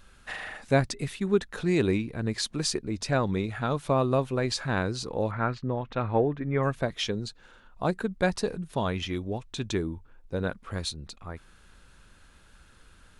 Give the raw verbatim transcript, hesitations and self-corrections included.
that if you would clearly and explicitly tell me how far Lovelace has or has not a hold in your affections, I could better advise you what to do than at present I